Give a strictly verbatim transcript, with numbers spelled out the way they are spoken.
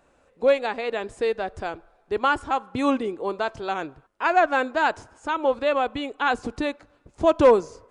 going ahead and say that um, they must have building on that land. Other than that, some of them are being asked to take photos